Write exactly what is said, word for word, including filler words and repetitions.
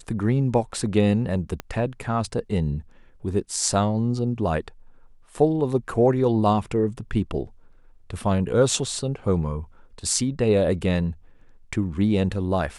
the green box again, and the Tadcaster Inn, with its sounds and light, full of the cordial laughter of the people, to find Ursus and Homo, to see Dea again, to re-enter life.